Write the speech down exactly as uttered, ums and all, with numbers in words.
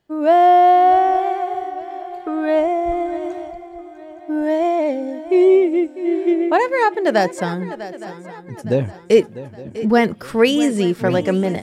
Red, red, red. Whatever happened to that song? It's there. It went crazy for like a minute.